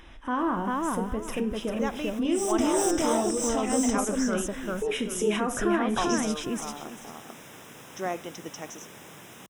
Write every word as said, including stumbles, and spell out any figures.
Ah, said Petruchio, that made me wonder out of her. You should see how kind she is. Dragged into the Texas